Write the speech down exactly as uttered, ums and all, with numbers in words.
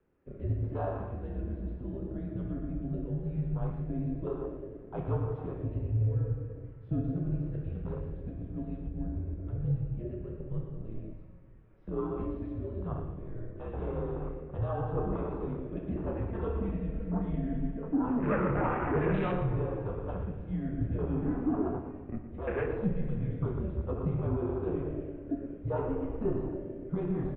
And it's sad because I know there's still a great number of people that only use MySpace, but I don't check it anymore. So if somebody sent me a message that was really important, I might get it like a month late. So it's just really not fair. And, uh, and now also MySpace, but it hasn't been updated in four years. Maybe I'll do that sometime this year. So, yeah, that should be my new resolution. Update my website. Yeah, I think it says right here.